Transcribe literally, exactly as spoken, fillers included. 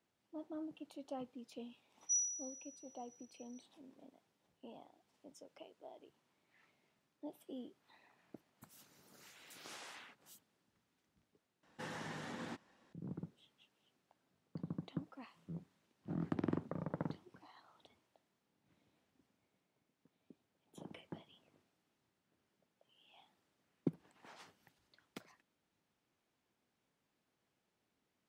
Let Mama get your diaper change. We'll get your diaper changed in a minute. Yeah, it's okay, buddy. Let's eat. Don't cry. Don't cry, Holden. It's okay, buddy. Yeah. Don't cry.